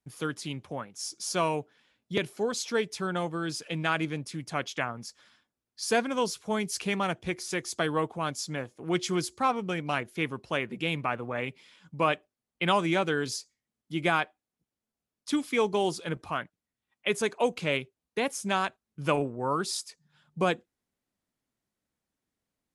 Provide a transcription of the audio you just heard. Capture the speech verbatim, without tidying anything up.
thirteen points. So he had four straight turnovers and not even two touchdowns. Seven of those points came on a pick six by Roquan Smith, which was probably my favorite play of the game, by the way. But in all the others, you got two field goals and a punt. It's like, okay, that's not the worst, but